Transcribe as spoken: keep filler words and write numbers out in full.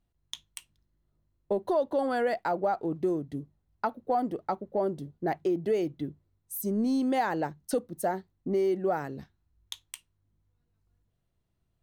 Okooko nwere agwa odo odo, akwụkwọ ndụ akwụkwọ ndụ na edo edo si n'ime ala topụta n'elu ala.